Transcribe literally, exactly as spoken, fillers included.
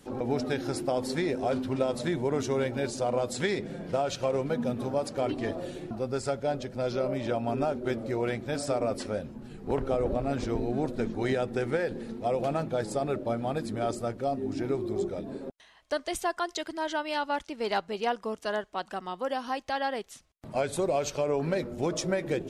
Ոչ թե խստացվի, այլ թույլատրվի, որոշ օրենքներ սառացվի, դա աշխարհում է կընդունված կարգ է։ Տնտեսական ճգնաժամի ժամանակ պետք է օրենքներ սառացվեն, որ կարողանան ժողովուրդը գոյատևել, կարողանան այս ծանր պայմանից միասնական ուժերով դուրս գալ։ Տնտեսական ճգնաժամի ավարտի վերաբերյալ գործարար պատգամավորը հայտարարեց. Այսօր աշխարհում մեկ ոչ մեկը